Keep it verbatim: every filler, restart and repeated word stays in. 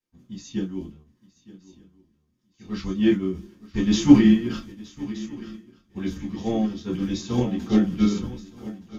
ici à Lourdes, qui rejoignait le Quai des Sourires pour les plus grands adolescents, l'école de